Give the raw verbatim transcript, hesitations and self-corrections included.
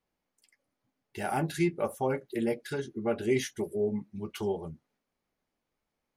Der Antrieb erfolgt elektrisch über Drehstrommotoren.